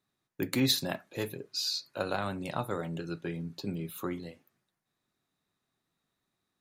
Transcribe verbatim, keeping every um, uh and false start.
The gooseneck pivots, allowing the other end of the boom to move freely.